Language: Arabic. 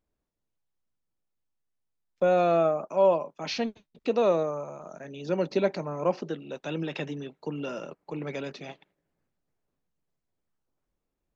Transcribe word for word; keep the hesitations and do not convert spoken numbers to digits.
فا اه فعشان كده يعني زي ما قلت لك انا رافض التعليم الاكاديمي بكل بكل مجالاته يعني.